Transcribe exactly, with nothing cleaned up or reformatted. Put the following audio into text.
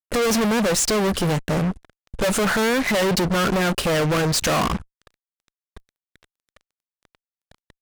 There was her mother still looking at them, but for her Harry did not now care one straw.